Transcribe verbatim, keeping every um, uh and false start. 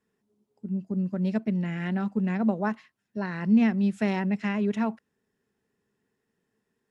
คุณ คุณคนนี้ก็เป็นน้าเนาะ คุณน้าก็บอกว่า "หลานเนี่ยมีแฟนนะคะ อายุเท่า"